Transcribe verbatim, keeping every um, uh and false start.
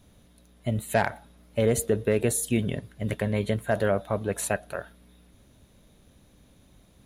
In fact, it is the biggest union in the Canadian federal public sector.